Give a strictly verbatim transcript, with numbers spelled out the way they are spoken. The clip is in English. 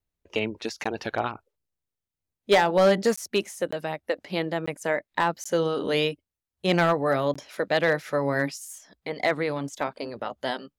the game just kind of took off. Yeah, well, it just speaks to the fact that pandemics are absolutely in our world, for better or for worse, and everyone's talking about them.